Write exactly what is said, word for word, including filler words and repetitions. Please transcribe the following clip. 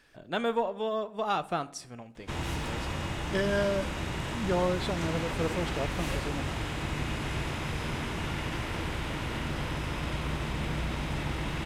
Nej, men vad, vad, vad är fantasy för någonting? Eh, jag känner väl för det första att fantasy